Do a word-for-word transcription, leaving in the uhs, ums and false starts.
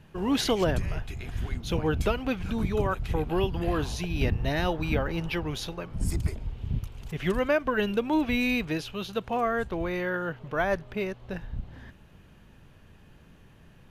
Jerusalem. So we're done with New York for World War Z, and now we are in Jerusalem. If you remember in the movie, this was the part where Brad Pitt